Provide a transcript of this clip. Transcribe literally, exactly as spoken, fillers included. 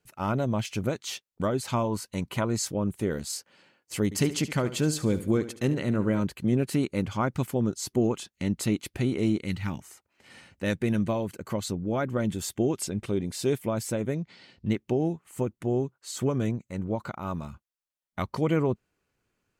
with Anna Mashtovich, Rose Hulls and Kelly Swan Ferris, three teacher coaches who have worked in and around community and high-performance sport and teach P E and health. They have been involved across a wide range of sports, including surf lifesaving, netball, football, swimming and waka ama. Our kōrero